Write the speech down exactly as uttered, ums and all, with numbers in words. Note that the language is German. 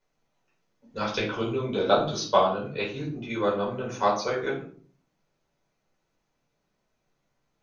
Nach der Gründung der Landesbahnen erhielten die übernommenen Fahrzeuge